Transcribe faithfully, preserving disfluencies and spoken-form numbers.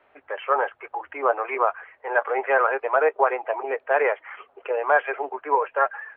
personas que cultivan oliva en la provincia de Albacete, más de cuarenta mil hectáreas, y que además es un cultivo que está